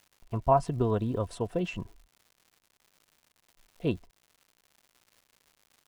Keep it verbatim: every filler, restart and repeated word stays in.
Impossibility of solvation. eight.